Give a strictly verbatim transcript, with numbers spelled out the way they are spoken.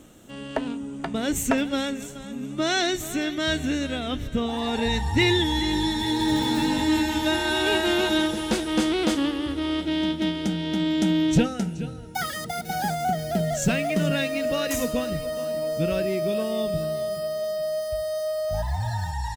مسمز مسمز رفتار دل جان سنگین و رنگین باری بکن برادی گلم